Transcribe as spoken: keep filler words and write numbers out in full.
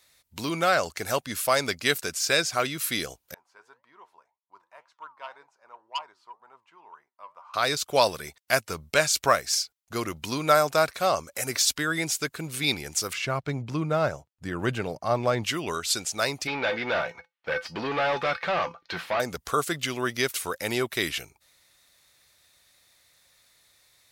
Blue Nile can help you find the gift that says how you feel and says it beautifully, with expert guidance and a wide assortment of jewelry of the highest quality at the best price. Go to Blue Nile dot com and experience the convenience of shopping Blue Nile, the original online jeweler since nineteen ninety-nine. That's Blue Nile dot com to find the perfect jewelry gift for any occasion.